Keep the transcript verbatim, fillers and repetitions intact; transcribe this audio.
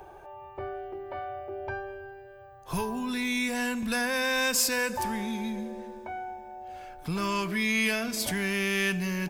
Holy and blessed three, glorious Trinity,